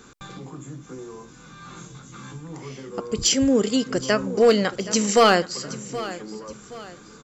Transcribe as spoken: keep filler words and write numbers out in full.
а почему рико так больно одеваются